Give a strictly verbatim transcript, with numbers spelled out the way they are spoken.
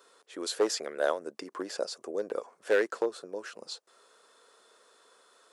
She was facing him now in the deep recess of the window, very close and motionless.